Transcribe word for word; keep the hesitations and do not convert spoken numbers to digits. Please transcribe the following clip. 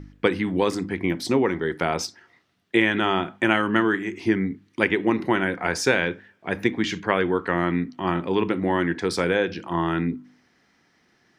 but he wasn't picking up snowboarding very fast. And uh, and I remember him, like at one point I, I said, I think we should probably work on on a little bit more on your toe side edge on